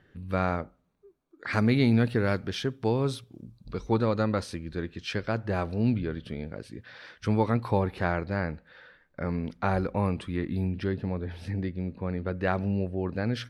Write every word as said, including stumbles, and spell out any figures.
و همه اینا که رد بشه باز به خود آدم بستگی داره که چقدر دووم بیاری تو این قضیه. چون واقعا کار کردن الان توی این جایی که ما داریم زندگی میکنیم و دووم آوردنش